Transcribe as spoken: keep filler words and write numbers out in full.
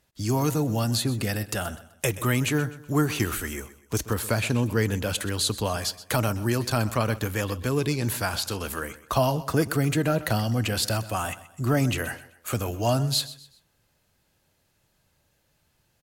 You're the ones who get it done. At Grainger, we're here for you. With professional-grade industrial supplies, count on real-time product availability and fast delivery. Call, click Grainger dot com, or just stop by. Grainger, for the ones